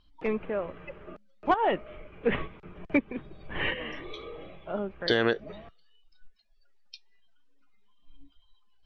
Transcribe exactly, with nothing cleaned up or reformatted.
Him killed. What? Oh, great. Damn it.